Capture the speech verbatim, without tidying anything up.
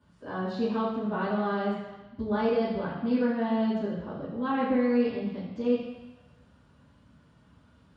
Uh, she helped revitalize blighted black neighborhoods with a public library, infant day